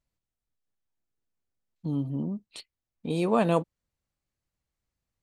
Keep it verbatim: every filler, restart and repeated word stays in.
Ujú. Y bueno,